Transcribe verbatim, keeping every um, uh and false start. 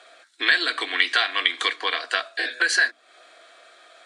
Nella comunità non incorporata è presente